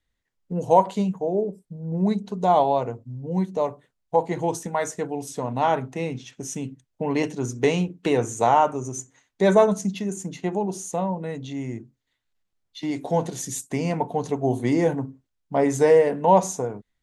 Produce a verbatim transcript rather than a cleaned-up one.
Um rock and roll muito da hora, muito da hora. Rock and roll assim, mais revolucionário, entende? Tipo assim, com letras bem pesadas, assim. Pesado no sentido assim, de revolução, né? De, de contra-sistema, contra governo. Mas é, nossa.